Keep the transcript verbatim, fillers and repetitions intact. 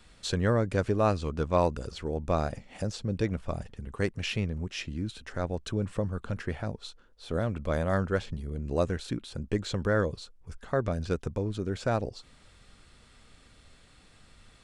Senora Gavilazo de Valdez rolled by, handsome and dignified, in a great machine in which she used to travel to and from her country house, surrounded by an armed retinue in leather suits and big sombreros, with carbines at the bows of their saddles.